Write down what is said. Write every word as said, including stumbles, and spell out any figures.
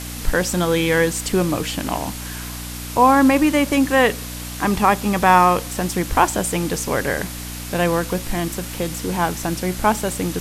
personally or is too emotional. Or maybe they think that I'm talking about sensory processing disorder, that I work with parents of kids who have sensory processing